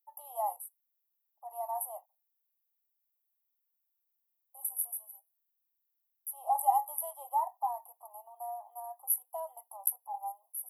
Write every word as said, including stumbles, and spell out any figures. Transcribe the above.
actividades podrían hacer? Sí, sí, sí, sí, sí. Sí, o sea, antes de llegar, para que ponen una, una cosita donde todos se pongan sus